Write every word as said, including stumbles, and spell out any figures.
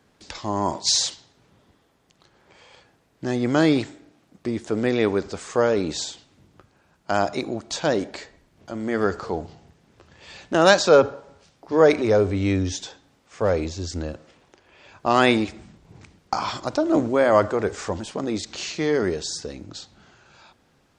parts. Now, you may be familiar with the phrase, uh, it will take a miracle. Now, that's a greatly overused phrase, isn't it? I, I don't know where I got it from. It's one of these curious things.